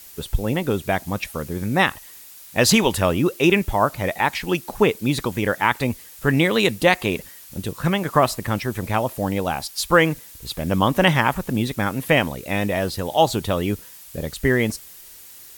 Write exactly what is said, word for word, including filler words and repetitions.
Spallina goes back much further than that. As he will tell you, Aidan Park had actually quit musical theater acting for nearly a decade until coming across the country from California last spring to spend a month and a half with the Music Mountain family, and as he'll also tell you, that experience